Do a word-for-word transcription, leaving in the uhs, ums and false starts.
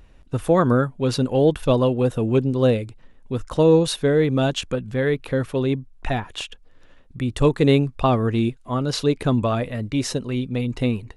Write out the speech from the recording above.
The former was an old fellow with a wooden leg, with clothes very much but very carefully patched, betokening poverty honestly come by and decently maintained.